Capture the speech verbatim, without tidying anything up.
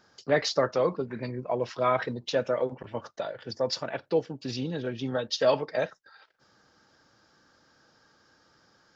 gesprek starten ook. Want ik denk dat alle vragen in de chat daar ook weer van getuigen. Dus dat is gewoon echt tof om te zien. En zo zien wij het zelf ook echt.